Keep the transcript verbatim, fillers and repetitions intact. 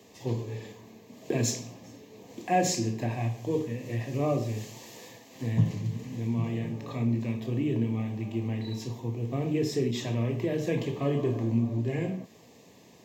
خب بس اصل تحقق احراز نمایند کاندیداتوری نمایندگی مجلس خبرگان یه سری شرایطی هستن که کاری به بومی بودن